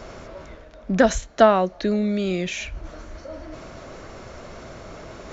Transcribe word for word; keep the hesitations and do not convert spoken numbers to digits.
достал ты умеешь